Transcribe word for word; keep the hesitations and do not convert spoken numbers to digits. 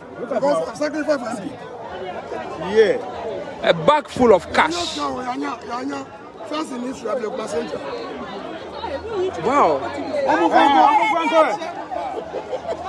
Because I sacrifice for him. Yeah. A bag full of cash. First in Israel, the placenta. Wow.